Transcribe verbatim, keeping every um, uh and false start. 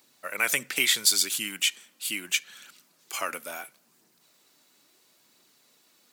And I think patience is a huge, huge part of that.